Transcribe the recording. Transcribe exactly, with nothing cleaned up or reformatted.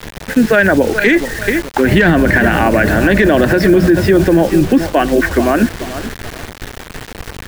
sein, aber okay. So, hier haben wir keine Arbeiter, ne? Genau, das heißt, wir müssen jetzt hier uns nochmal um den Busbahnhof kümmern.